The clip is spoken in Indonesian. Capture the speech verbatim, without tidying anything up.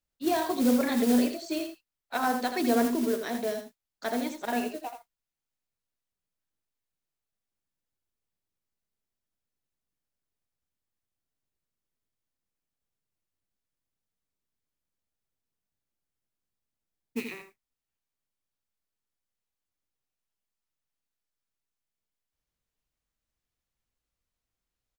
Iya, aku juga pernah dengar itu sih. Eh, tapi zamanku belum ada. Katanya sekarang itu